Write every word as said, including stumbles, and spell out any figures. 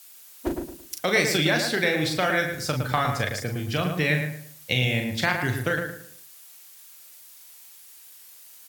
Okay, so yesterday we started some context and we jumped in in chapter thirty.